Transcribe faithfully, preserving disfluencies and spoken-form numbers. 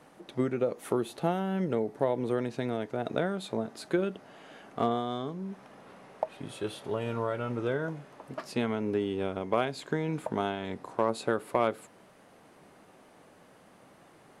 to boot it up first time. No problems or anything like that there, so that's good. Um, she's just laying right under there. You can see I'm in the uh, buy screen for my Crosshair five